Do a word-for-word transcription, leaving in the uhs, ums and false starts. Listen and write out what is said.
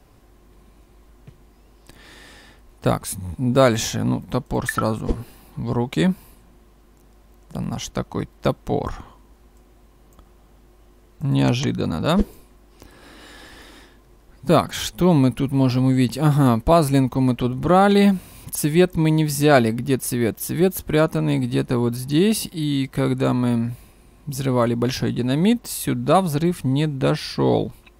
Так, дальше, ну, топор сразу в руки. Это наш такой топор. Неожиданно, да? Так, что мы тут можем увидеть? Ага, пазлинку мы тут брали. Цвет мы не взяли. Где цвет? Цвет спрятанный где-то вот здесь. И когда мы взрывали большой динамит, сюда взрыв не дошел.